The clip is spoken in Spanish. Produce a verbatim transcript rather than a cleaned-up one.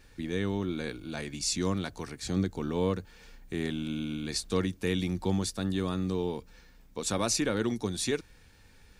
video, la, la edición, la corrección de color, el storytelling, cómo están llevando... O sea, vas a ir a ver un concierto